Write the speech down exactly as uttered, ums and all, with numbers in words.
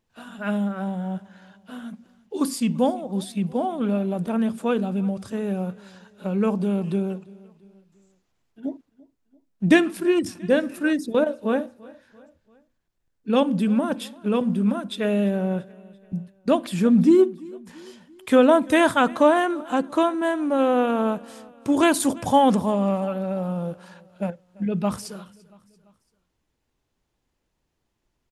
Un- un- Aussi bon, aussi bon. La, la dernière fois, il avait montré euh, euh, lors de, de... Dumfries, Dumfries, ouais, ouais. L'homme du match, l'homme du match. Et, euh, donc, je me dis que l'Inter a quand même, a quand même euh, pourrait surprendre euh, euh, le Barça.